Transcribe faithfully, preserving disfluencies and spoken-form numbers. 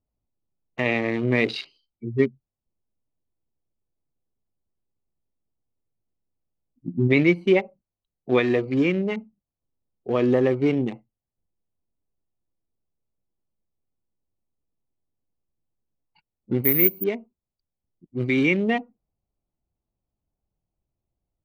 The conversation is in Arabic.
آه ماشي. فينيسيا ولا فيينا ولا لافينا؟ فينيسيا، فيينا.